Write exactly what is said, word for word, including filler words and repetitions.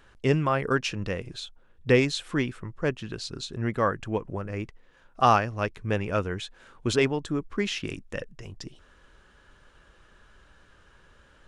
In my urchin days, days free from prejudices in regard to what one ate, I, like many others, was able to appreciate that dainty.